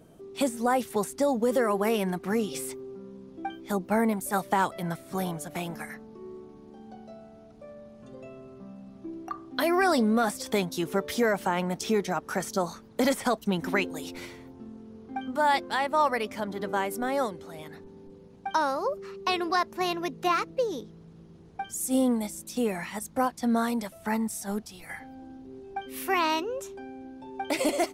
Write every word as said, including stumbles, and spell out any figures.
his life will still wither away in the breeze. He'll burn himself out in the flames of anger. I really must thank you for purifying the teardrop crystal. It has helped me greatly. But I've already come to devise my own plan. Oh? And what plan would that be? Seeing this tear has brought to mind a friend so dear. Friend?